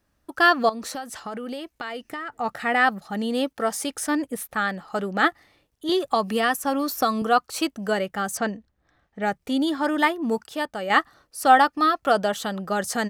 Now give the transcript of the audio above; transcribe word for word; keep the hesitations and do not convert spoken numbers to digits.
सालुका वंशजहरूले पाइका अखाडा भनिने प्रशिक्षण स्थानहरूमा यी अभ्यासहरू संरक्षित गरेका छन् र तिनीहरूलाई मुख्यतया सडकमा प्रदर्शन गर्छन्।